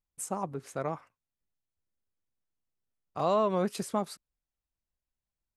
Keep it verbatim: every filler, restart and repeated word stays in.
صعب بصراحة. اه، ما بقتش اسمعها بصراحة.